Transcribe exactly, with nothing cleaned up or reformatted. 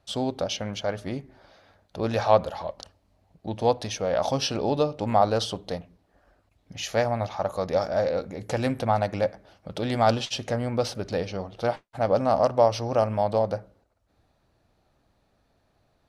صوت عشان مش عارف ايه. تقول لي حاضر حاضر، وتوطي شويه، اخش الاوضه تقوم معليه الصوت تاني. مش فاهم انا الحركه دي. أ- أ- اتكلمت مع نجلاء، بتقول لي معلش كام يوم بس بتلاقي شغل. قلت لها احنا بقالنا اربع شهور على الموضوع ده.